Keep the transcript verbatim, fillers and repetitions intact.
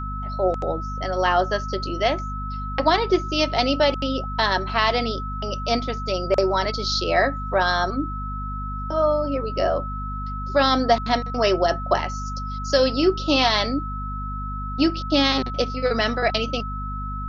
holds and allows us to do this. I wanted to see if anybody um, had anything interesting they wanted to share from, oh, here we go, from the Hemingway WebQuest. So you can, you can, if you remember anything